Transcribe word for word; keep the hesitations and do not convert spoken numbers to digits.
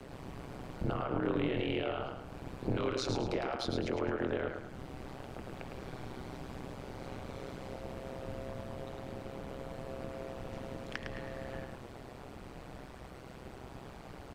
Not really any uh, noticeable gaps in the joinery there.